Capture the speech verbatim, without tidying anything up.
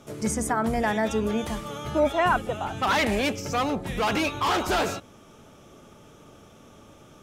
जिसे सामने लाना जरूरी था। प्रूफ है आपके पास? I need some bloody answers.